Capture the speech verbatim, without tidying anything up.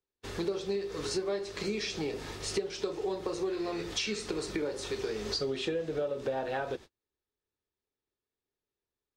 Мы должны взывать Кришне с тем, чтобы Он позволил нам чисто воспевать Святое Имя. So we shouldn't develop bad habits.